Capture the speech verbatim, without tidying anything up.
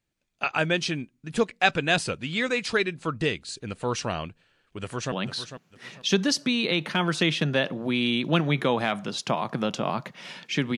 I mentioned they took Epinesa the year they traded for Diggs in the first round. With the first round, the first round, the first round. Should this be a conversation that we, when we go have this talk, the talk, should we